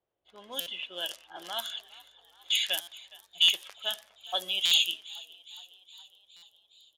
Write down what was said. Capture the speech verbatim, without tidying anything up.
Ҭоумыжәлар амахҽа ашьапқәа ҟаниршьит.